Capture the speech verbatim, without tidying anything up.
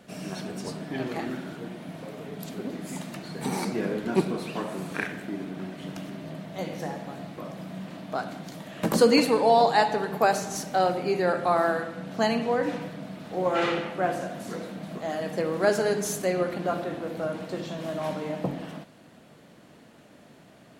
Okay. Yeah, they're not supposed to park on fifty feet of the intersection. Exactly. But, so these were all at the requests of either our planning board or residents. residents. And if they were residents, they were conducted with a petition and all the